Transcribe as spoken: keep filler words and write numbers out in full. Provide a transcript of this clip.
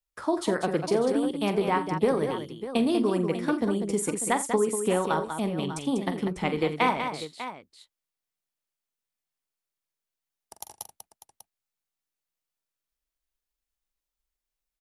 culture of agility and adaptability, enabling the company to successfully scale up and maintain a competitive edge.